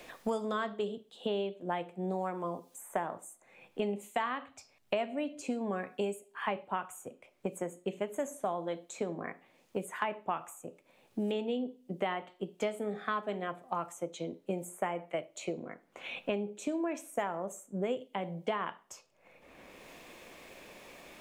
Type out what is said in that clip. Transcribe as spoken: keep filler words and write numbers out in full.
will not behave like normal cells. In fact, every tumor is hypoxic. It's a, if it's a solid tumor, it's hypoxic, meaning that it doesn't have enough oxygen inside that tumor. And tumor cells, they adapt